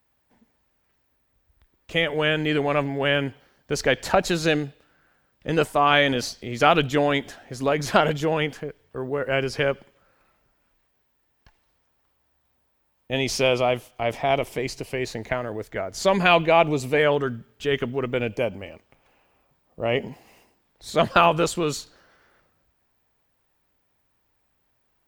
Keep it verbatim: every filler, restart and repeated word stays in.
Can't win. Neither one of them win. This guy touches him in the thigh, and his, he's out of joint. His leg's out of joint, or where, at his hip. And he says, I've, I've had a face-to-face encounter with God. Somehow God was veiled, or Jacob would have been a dead man, right? Somehow this was